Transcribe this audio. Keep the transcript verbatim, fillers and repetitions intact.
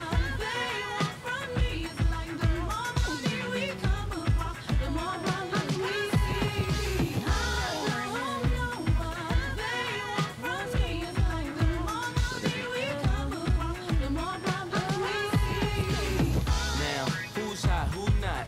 Who's hot, who not?